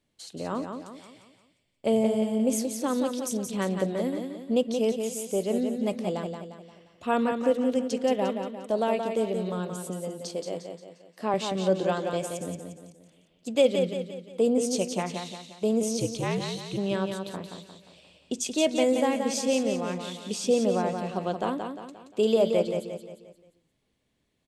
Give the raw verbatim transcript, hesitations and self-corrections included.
başlıyor. Eee, mesut sanmak için kendimi, ne kağıt isterim ne kalem. Parmaklarımda cigaram, dalar giderim mavisinden içeri, karşımda duran resmin. Giderim, deniz çeker, deniz çeker, dünya tutar. İçkiye benzer bir şey mi var, bir şey mi var ki havada, deli eder.